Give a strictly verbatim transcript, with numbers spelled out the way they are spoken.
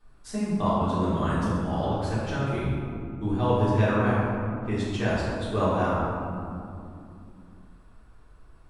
Same thought was in the minds of all except Chunky, who held his head erect, his chest swelled out.